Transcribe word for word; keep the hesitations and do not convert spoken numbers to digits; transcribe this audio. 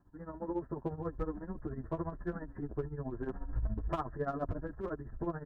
Primo Amoruso, convoglio per un minuto di informazione in cinque news. Mafia, la prefettura dispone